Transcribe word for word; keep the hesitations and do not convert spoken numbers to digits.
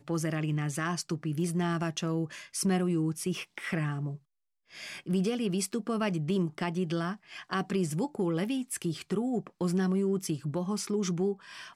pozerali na zástupy vyznávačov smerujúcich k chrámu. Videli vystupovať dym kadidla a pri zvuku levíckych trúb oznamujúcich bohoslužbu